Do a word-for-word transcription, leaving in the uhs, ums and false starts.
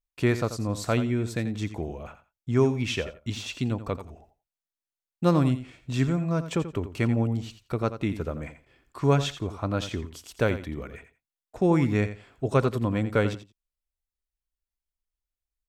警察の最優先事項は容疑者一式の確保。なのに自分がちょっと検問に引っかかっていたため、詳しく話を聞きたいと言われ、好意で岡田との面会